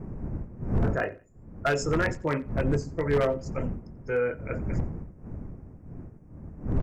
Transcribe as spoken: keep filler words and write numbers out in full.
Okay, uh, so the next point, and this is probably where I'll spend the uh,